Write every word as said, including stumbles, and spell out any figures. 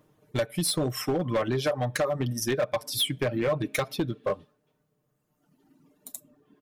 La cuisson au four doit légèrement caraméliser la partie supérieure des quartiers de pomme.